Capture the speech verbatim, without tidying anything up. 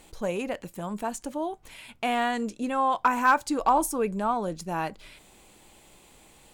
played at the film festival. And, you know, I have to also acknowledge that